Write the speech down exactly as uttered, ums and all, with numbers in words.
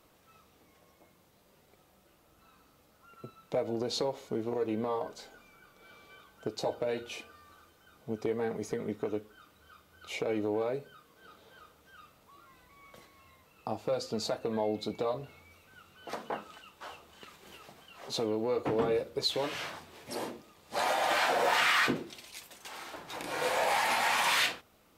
bevel this off. We've already marked the top edge with the amount we think we've got to shave away. Our first and second moulds are done, so we'll work away at this one.